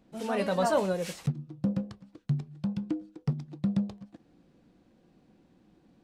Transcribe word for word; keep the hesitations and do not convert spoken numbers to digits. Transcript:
Kemarin tak basah udah ada.